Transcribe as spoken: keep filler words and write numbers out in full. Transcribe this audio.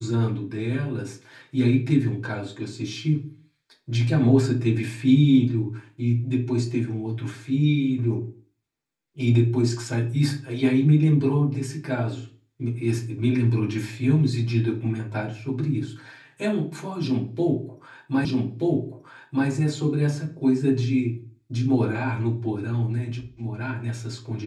abusando delas. E aí teve um caso que eu assisti de que a moça teve filho e depois teve um outro filho e depois que saiu isso, e aí me lembrou desse caso, esse, me lembrou de filmes e de documentários sobre isso. É um, foge um pouco, mais um pouco, mas é sobre essa coisa de, de morar no porão, né? De morar nessas condições